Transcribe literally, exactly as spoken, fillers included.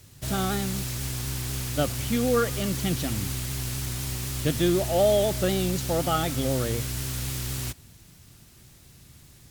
time, the pure intention to do all things for thy glory.